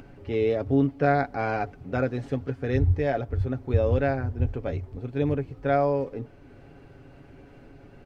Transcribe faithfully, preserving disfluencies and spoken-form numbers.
que apunta a dar atención preferente a las personas cuidadoras de nuestro país. Nosotros tenemos registrado en